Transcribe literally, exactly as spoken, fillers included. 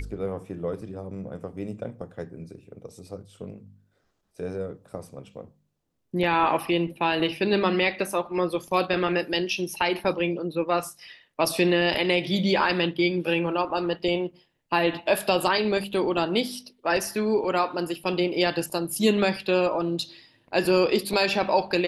es gibt einfach viele Leute, die haben einfach wenig Dankbarkeit in sich. Und das ist halt schon sehr, sehr krass manchmal. Ja, auf jeden Fall. Ich finde, man merkt das auch immer sofort, wenn man mit Menschen Zeit verbringt und sowas, was für eine Energie die einem entgegenbringen und ob man mit denen halt öfter sein möchte oder nicht, weißt du, oder ob man sich von denen eher distanzieren möchte. Und also ich zum Beispiel habe auch gelernt,